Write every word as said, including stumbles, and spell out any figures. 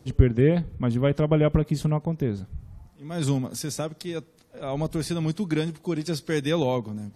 de perder, mas a gente vai trabalhar para que isso não aconteça. E mais uma, você sabe que há uma torcida muito grande para o Corinthians perder logo, né?